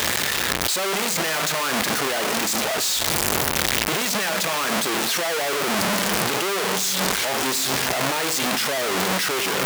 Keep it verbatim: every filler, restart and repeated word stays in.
So it is now time to create this place. It is now time to throw open the doors of this amazing trove of treasure